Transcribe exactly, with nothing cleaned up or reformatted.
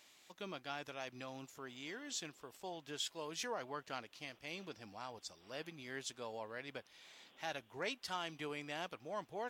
Welcome, a guy that I've known for years, and for full disclosure, I worked on a campaign with him. Wow, it's eleven years ago already, but had a great time doing that. But more importantly,